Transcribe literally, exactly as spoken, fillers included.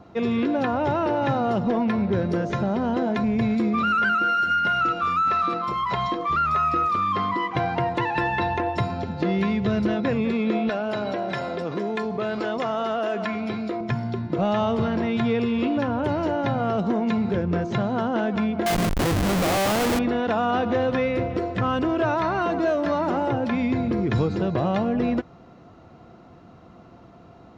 ಎಲ್ಲ ಹೊಂಗನ ಸಾಗಿ ಜೀವನವೆಲ್ಲ ಹೂಬನವಾಗಿ ಭಾವನೆಯೆಲ್ಲ ಹೊಂಗನ ಸಾಗಿ ಹೊಸಬಾಳಿನ ರಾಗವೇ ಅನುರಾಗವಾಗಿ ಹೊಸಬಾಳಿನ